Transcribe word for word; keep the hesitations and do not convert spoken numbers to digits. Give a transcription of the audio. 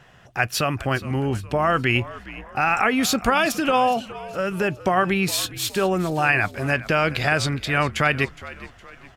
at some point move Barbie. Uh, are you surprised at all uh, that Barbie's still in the lineup and that Doug hasn't, you know, tried to